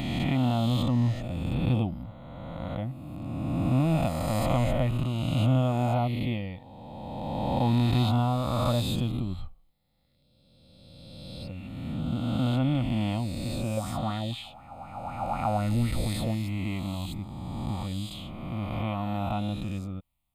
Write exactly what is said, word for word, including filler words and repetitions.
Ou não diz nada, parece ser tudo. Mas a minha opinião, alguns diagnósticos correntes realmente há natureza